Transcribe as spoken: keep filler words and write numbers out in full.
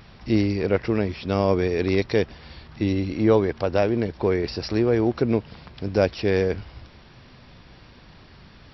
i računajući na ove rijeke i, i ove padavine koje se slivaju u Krnu, da će